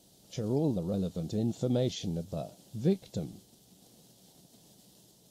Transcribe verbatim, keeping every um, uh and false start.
capture all the relevant information of the victim.